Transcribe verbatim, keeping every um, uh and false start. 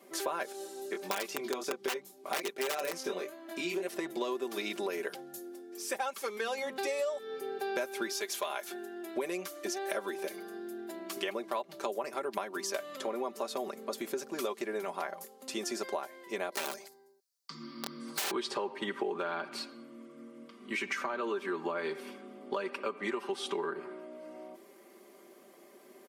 Five. If my team goes up big, I get paid out instantly, even if they blow the lead later. Sound familiar, Dale? Bet three sixty-five. Winning is everything. Gambling problem? Call one eight hundred my reset. twenty-one plus only. Must be physically located in Ohio. T N Cs apply. In-app only. I always tell people that you should try to live your life like a beautiful story.